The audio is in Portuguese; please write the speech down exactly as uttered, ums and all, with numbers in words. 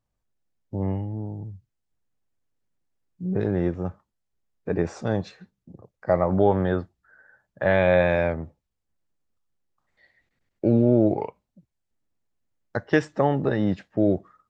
Hum, beleza. Interessante. Cara, boa mesmo. É, o, a questão daí, tipo.